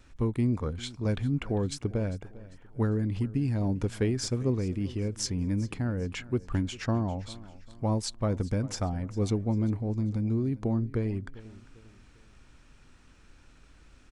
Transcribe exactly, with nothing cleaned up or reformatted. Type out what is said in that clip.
spoke English, led him towards the bed, wherein he beheld the face of the lady he had seen in the carriage with Prince Charles, whilst by the bedside was a woman holding the newly born babe.